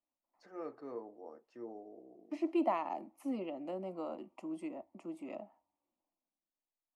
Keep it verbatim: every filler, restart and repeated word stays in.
这个我就这是必打自己人的那个主角主角。